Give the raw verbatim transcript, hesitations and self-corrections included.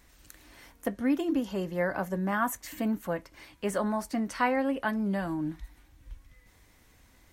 The breeding behavior of the masked finfoot is almost entirely unknown.